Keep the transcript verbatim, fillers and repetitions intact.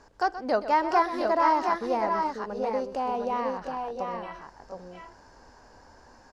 ก็เดี๋ยวแก้มแก้ให้ก็ได้ค่ะพี่แยมคือมันไม่ได้แก้ยากค่ะตรงนี้ค่ะตรง